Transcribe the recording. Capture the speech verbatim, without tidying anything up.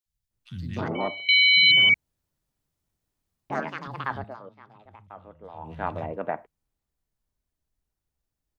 หลังว่าชอบทดลองชอบอะไรก็แบบชอบทดลองชอบอะไรก็แบบ